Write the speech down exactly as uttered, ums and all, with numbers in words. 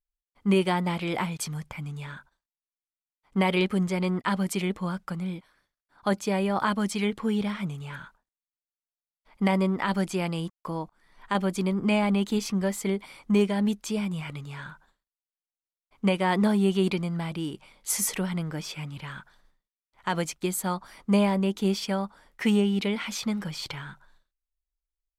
내가 나를 알지 못하느냐? 나를 본 자는 아버지를 보았거늘 어찌하여 아버지를 보이라 하느냐? 나는 아버지 안에 있고 아버지는 내 안에 계신 것을 내가 믿지 아니하느냐? 내가 너희에게 이르는 말이 스스로 하는 것이 아니라 아버지께서 내 안에 계셔 그의 일을 하시는 것이라.